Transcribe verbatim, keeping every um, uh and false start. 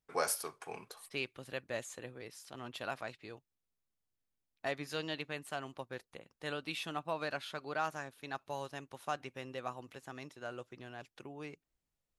Questo è il punto. Sì, potrebbe essere questo, non ce la fai più. Hai bisogno di pensare un po' per te. Te lo dice una povera sciagurata che fino a poco tempo fa dipendeva completamente dall'opinione altrui.